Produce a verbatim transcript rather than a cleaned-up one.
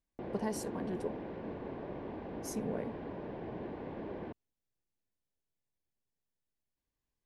不太喜欢这种行为。